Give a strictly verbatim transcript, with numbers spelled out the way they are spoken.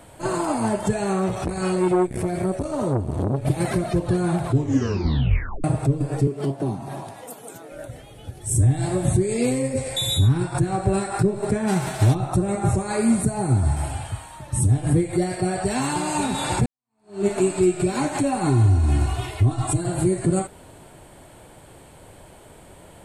Ada kali ini Ferroto Kakak Kota Tuntun apa servis ada melakukan Hotran Faiza servisnya tajam kali ini gagal hot servis